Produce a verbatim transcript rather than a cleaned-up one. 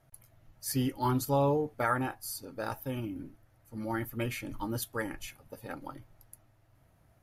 See Onslow baronets of Athayne for more information on this branch of the family.